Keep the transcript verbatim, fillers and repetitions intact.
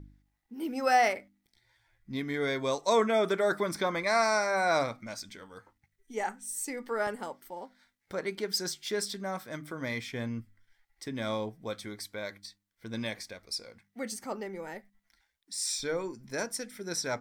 Nimue! Nimue will, oh no, the Dark One's coming, ah! Message over. Yeah, super unhelpful. But it gives us just enough information to know what to expect for the next episode. Which is called Nimue. So that's it for this episode.